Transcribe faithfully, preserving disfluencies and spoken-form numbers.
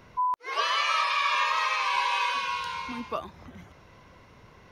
Muito bom.